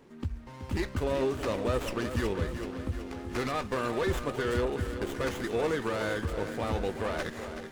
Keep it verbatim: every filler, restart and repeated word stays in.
Keep clothes on less refueling. Do not burn waste materials, especially oily rags or flammable trash.